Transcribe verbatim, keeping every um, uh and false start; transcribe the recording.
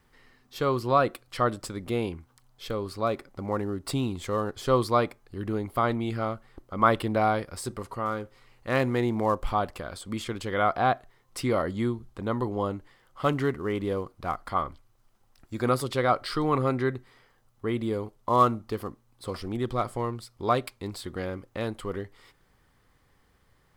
Shows like Charge It to the Game, shows like The Morning Routine, shows like You're Doing Fine, Mija, by Mike and I, A Sip of Crime, and many more podcasts. So be sure to check it out at T R U, the number one, one hundred radio dot com. You can also check out True one hundred Radio on different social media platforms like Instagram and Twitter.